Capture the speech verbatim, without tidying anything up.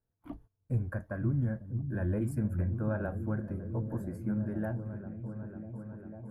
En Cataluña, la ley se enfrentó a la fuerte oposición de la